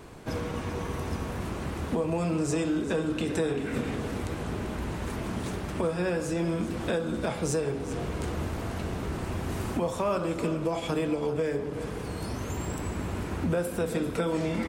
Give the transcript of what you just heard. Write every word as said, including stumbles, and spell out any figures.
ومنزل الكتاب وهازم الأحزاب وخالق البحر العباب بث في الكون